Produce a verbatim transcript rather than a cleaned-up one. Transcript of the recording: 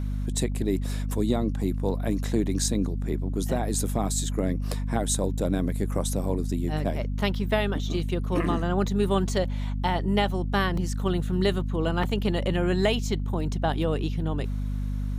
particularly for young people, including single people, because that is the fastest growing household dynamic across the whole of the U K. Okay. Thank you very much indeed for your call, Marlon. I want to move on to uh, Neville Bann, who's calling from Liverpool, and I think in a, in a related point about your economic